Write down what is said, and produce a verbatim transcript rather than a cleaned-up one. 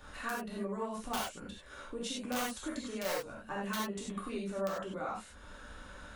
handed him a roll of parchment, which he glanced critically over and handed to the Queen for her autograph.